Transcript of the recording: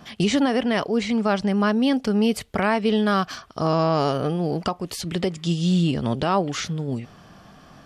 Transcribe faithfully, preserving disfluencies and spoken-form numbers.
Еще, наверное, очень важный момент — уметь правильно э, ну, какую-то соблюдать гигиену, да, ушную.